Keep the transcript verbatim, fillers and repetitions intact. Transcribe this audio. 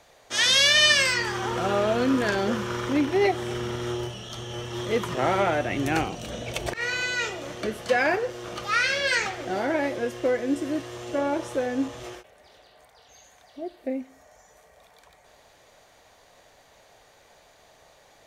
Oh no. Like this. It's hot, I know. It's done? Done. Alright, let's pour it into the sauce then. Okay.